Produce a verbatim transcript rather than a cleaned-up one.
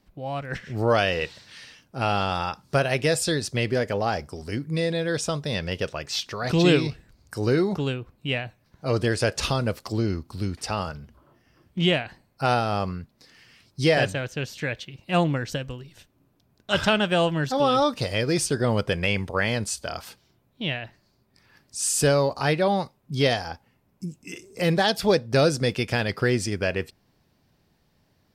water. Right. Uh, but I guess there's maybe like a lot of gluten in it or something and make it like stretchy. Glue. Glue? Glue, yeah. Oh, there's a ton of glue. Gluton. Yeah. Um, yeah. That's how it's so stretchy. Elmer's, I believe. A ton of Elmer's glue. Oh, well, okay. At least they're going with the name brand stuff. Yeah. So I don't, yeah. And that's what does make it kind of crazy that if